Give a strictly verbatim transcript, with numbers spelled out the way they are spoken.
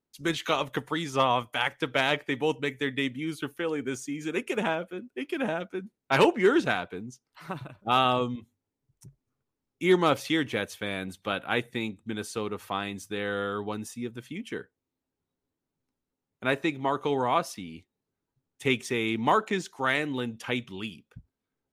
Svechnikov, Kaprizov, back-to-back. They both make their debuts for Philly this season. It can happen. It can happen. I hope yours happens. um, earmuffs here, Jets fans, but I think Minnesota finds their one C of the future. And I think Marco Rossi takes a Marcus Granlund-type leap